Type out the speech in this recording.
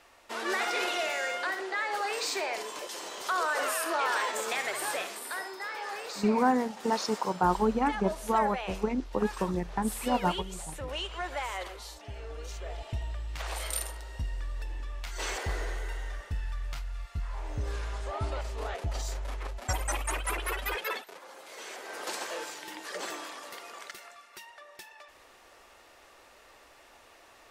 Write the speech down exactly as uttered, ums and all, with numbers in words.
Legendary Annihilation. Onslaught. Nemesis. Hirugarren klaseko bagoia gertuago zegoen ohiko merkantzia bagoietan. Sweet revenge.